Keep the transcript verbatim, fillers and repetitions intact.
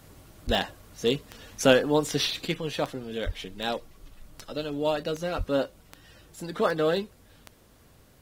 There, see? So it wants to sh keep on shuffling the direction. Now, I don't know why it does that, but it's quite annoying.